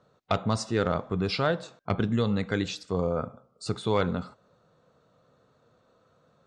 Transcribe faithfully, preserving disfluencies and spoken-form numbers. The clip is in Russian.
атмосфера подышать, определенное количество сексуальных